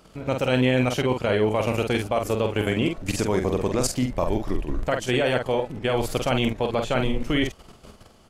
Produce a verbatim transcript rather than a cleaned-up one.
Na terenie naszego kraju uważam, że to jest bardzo dobry wynik. Wicewojewoda podlaski Paweł Krutul. Także ja jako białostoczanin, podlasianin czuję się